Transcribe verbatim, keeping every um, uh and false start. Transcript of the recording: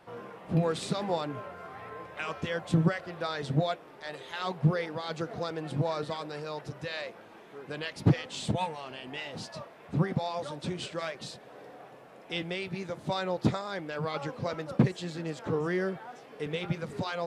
for someone out there to recognize what and how great Roger Clemens was on the hill today. The next pitch swung on and missed. Three balls and two strikes. It may be the final time that Roger Clemens pitches in his career. It may be the final